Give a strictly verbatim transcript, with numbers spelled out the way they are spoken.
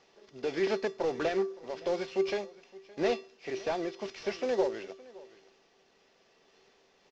да виждате проблем в този случай? Не, Християн Мицкоски също не го вижда.